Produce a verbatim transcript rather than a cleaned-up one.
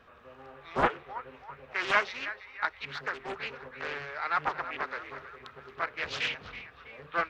que hi hagi equips que es puguin eh, anar pel camí negatiu, perquè així doncs,